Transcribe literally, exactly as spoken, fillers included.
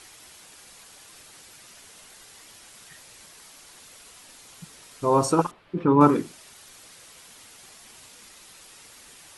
هو الصراحة في حوار.